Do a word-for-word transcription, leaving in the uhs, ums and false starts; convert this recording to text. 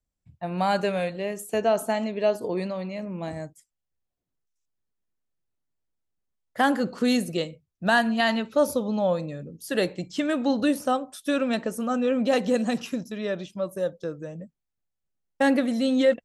E, madem öyle, Seda senle biraz oyun oynayalım mı hayatım? Kanka quiz game. Ben yani paso bunu oynuyorum. Sürekli kimi bulduysam tutuyorum yakasından diyorum gel genel kültür yarışması yapacağız yani. Kanka bildiğin yer.